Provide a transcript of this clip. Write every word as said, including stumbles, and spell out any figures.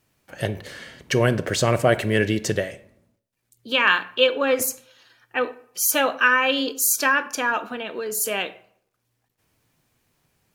and join the Personify community today. Yeah, it was, I, so I stopped out when it was at